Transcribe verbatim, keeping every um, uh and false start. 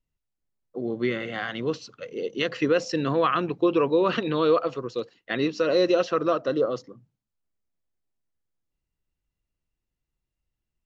وبي يعني بص، يكفي بس ان هو عنده قدره جوه ان هو يوقف الرصاص. يعني دي بصراحه هي دي اشهر لقطه ليه اصلا.